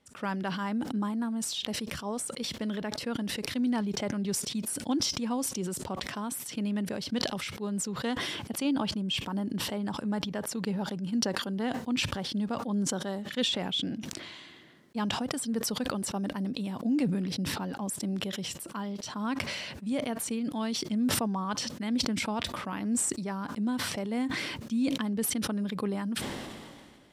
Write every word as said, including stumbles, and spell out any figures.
Crime daheim. Mein Name ist Steffi Kraus. Ich bin Redakteurin für Kriminalität und Justiz und die Host dieses Podcasts. Hier nehmen wir euch mit auf Spurensuche, erzählen euch neben spannenden Fällen auch immer die dazugehörigen Hintergründe und sprechen über unsere Recherchen. Ja, und heute sind wir zurück und zwar mit einem eher ungewöhnlichen Fall aus dem Gerichtsalltag. Wir erzählen euch im Format, nämlich den Short Crimes, ja immer Fälle, die ein bisschen von den regulären